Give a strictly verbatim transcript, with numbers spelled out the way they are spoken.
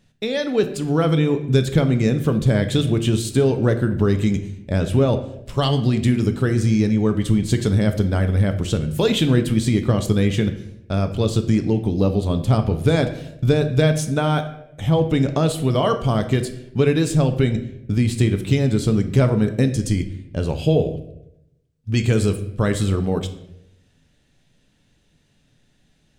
And with revenue that's coming in from taxes, which is still record-breaking as well, probably due to the crazy anywhere between six point five to nine point five percent inflation rates we see across the nation, uh, plus at the local levels on top of that, that that's not helping us with our pockets, but it is helping the state of Kansas and the government entity as a whole because of prices are more expensive.